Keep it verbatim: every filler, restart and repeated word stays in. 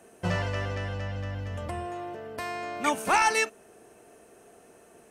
Não fale.